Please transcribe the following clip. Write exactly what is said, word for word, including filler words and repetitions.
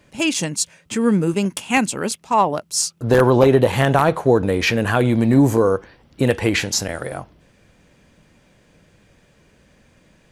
patients to removing cancerous polyps. They're related to hand-eye coordination and how you maneuver in a patient scenario.